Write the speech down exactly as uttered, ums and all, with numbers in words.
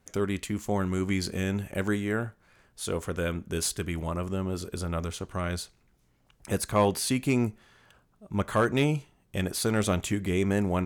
thirty-two foreign movies in every year. So for them, this to be one of them is, is another surprise. It's called Seeking McCartney, and it centers on two gay men, one